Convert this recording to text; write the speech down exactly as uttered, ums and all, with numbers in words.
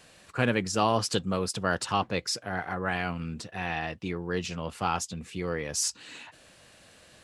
kind of exhausted most of our topics are around uh, the original Fast and Furious.